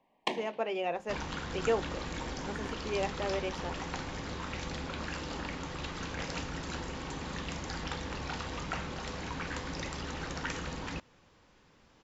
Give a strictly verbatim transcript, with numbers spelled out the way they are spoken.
sea para llegar a ser de Joker. No sé si llegaste a ver esa.